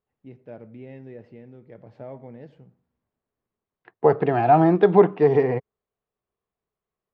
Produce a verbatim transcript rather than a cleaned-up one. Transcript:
y estar viendo y haciendo? ¿Qué ha pasado con eso? Pues primeramente porque